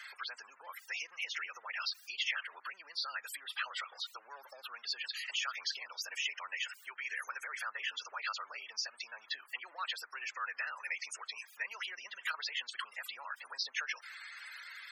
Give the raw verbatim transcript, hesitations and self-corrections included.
presents a new book, The Hidden History of the White House. Each chapter will bring you inside the fierce power struggles, the world-altering decisions, and shocking scandals that have shaped our nation. You'll be there when the very foundations of the White House are laid in seventeen ninety-two, and you'll watch as the British burn it down in eighteen fourteen. Then you'll hear the intimate conversations between F D R and Winston Churchill.